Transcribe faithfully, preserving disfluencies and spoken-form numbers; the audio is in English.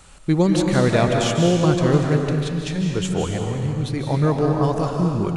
We once carried out a small matter of renting some chambers for him when he was the Honourable Arthur Holmwood.